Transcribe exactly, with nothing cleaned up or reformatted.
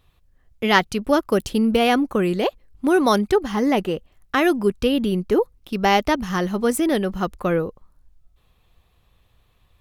ৰাতিপুৱা কঠিন ব্যায়াম কৰিলে মোৰ মনটো ভাল লাগে আৰু গোটেই দিনটো কিবা এটা ভাল হ'ব যেন অনুভৱ কৰোঁ।